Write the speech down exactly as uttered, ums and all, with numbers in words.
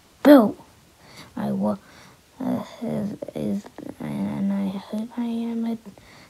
Boo! I will, uh, is, is, and I hope I am a